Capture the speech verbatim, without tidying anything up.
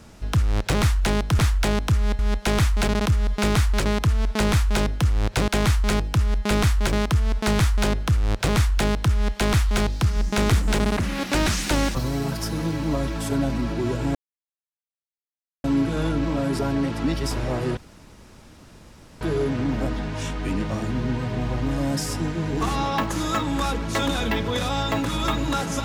Ağlatım var sönen uyan, yangınlar zannetme ki sahip var, beni anlamasın. Aklım var söner mi bu yangınlar?